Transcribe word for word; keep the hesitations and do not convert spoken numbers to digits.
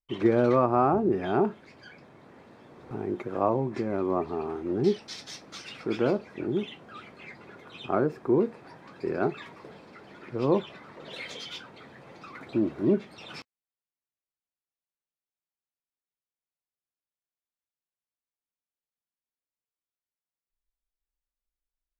gelber Hahn, ja. Ein grau-gelber Hahn, ne? So das, ne? Alles gut, ja. So. Mhm.